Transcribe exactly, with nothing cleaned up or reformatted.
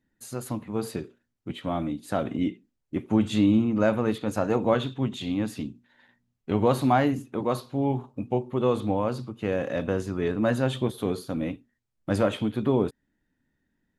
sensação que você, ultimamente, sabe? E, e pudim leva leite condensado. Eu gosto de pudim, assim. Eu gosto mais, eu gosto por um pouco por osmose, porque é, é brasileiro, mas eu acho gostoso também. Mas eu acho muito doce.